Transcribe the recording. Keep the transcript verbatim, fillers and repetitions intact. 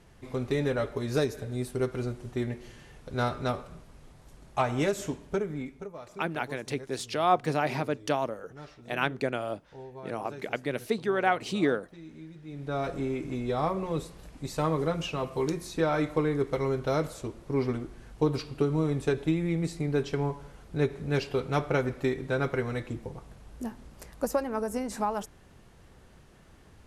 kontejnera koji zaista nisu reprezentativni na, na a jesu prvi prva I'm not going to take this job because I have a daughter and I'm going to you know I'm, I'm going to figure it out here. I vidim da i, i javnost i sama granična policija i kolege parlamentarci su pružili podršku toj mojoj inicijativi i mislim da ćemo ne, nešto napraviti, da napravimo neki pomak. Da. Gospodine Magazinić, hvala.